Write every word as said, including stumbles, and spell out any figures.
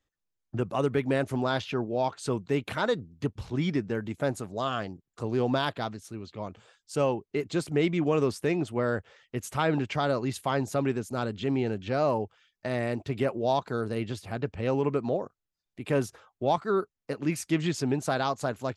The other big man from last year walked, so they kind of depleted their defensive line. Khalil Mack obviously was gone. So it just may be one of those things where it's time to try to at least find somebody that's not a Jimmy and a Joe. And to get Walker, they just had to pay a little bit more because Walker at least gives you some inside outside flex